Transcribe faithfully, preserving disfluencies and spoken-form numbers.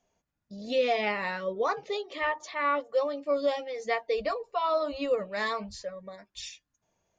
Yeah, one thing cats have going for them is that they don't follow you around so much.